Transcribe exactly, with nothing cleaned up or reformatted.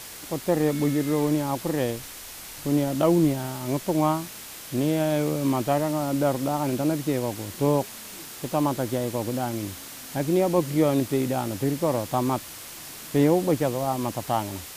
Kotere bojiro ni akure kuni dauni ngotonga ni matara berda kan tanah bice koko tok kita mata kiai koko dangin lakini abak kiai ni tidak na tirikoro tamat peo baca doa mata tangan